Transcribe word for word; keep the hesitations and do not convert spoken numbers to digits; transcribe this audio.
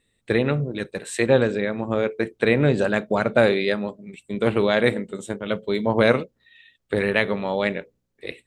Estreno, la tercera la llegamos a ver de estreno y ya la cuarta vivíamos en distintos lugares, entonces no la pudimos ver, pero era como, bueno,